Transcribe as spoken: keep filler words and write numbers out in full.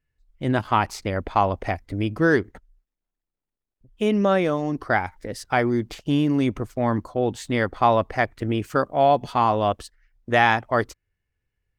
in the hot snare polypectomy group. In my own practice, I routinely perform cold snare polypectomy for all polyps that are